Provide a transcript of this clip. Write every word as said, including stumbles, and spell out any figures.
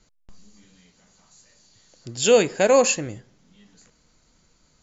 джой хорошими